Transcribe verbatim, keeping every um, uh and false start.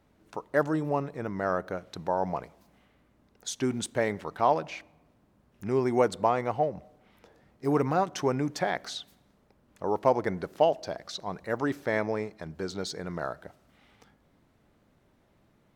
for everyone in America to borrow money. Students paying for college, newlyweds buying a home. It would amount to a new tax, a Republican default tax on every family and business in America.